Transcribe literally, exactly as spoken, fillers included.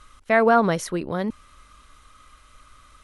Farewell, my sweet one.